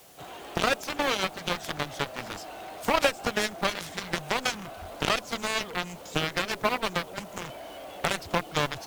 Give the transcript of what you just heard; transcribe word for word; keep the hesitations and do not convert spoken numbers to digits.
drei zu null hat die deutsche Mannschaft dieses vorletzte W M-Qualifizieren gewonnen. drei zu null und äh, Gary Palmer dort unten, Alex Popp, glaube ich,